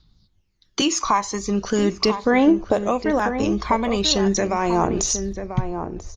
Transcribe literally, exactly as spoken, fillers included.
These classes include These classes differing include but overlapping differing, combinations, but overlapping of, ions. combinations of ions.